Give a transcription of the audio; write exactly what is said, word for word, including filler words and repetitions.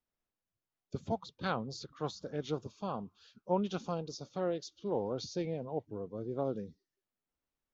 The fox pounced across the edge of the farm, only to find a safari explorer singing an opera by Vivaldi.